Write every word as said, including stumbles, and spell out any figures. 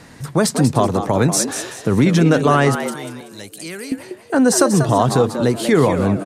western part of the province, the region that lies between Lake Erie and the southern part of Lake Huron and